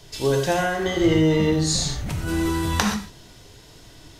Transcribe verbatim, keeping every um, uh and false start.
What time it is?